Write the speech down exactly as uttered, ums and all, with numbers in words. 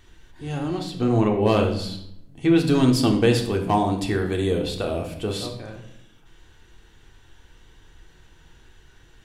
Yeah, that must have been what it was. He was doing some basically volunteer video stuff. Just okay.